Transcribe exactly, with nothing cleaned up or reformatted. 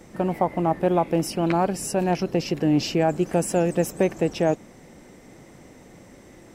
Că nu fac un apel la pensionari să ne ajute și dânsii, adică să respecte ceea